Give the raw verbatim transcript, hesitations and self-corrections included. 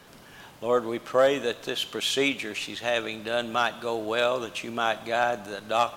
Lord, we pray that this procedure she's having done might go well, that you might guide the doctor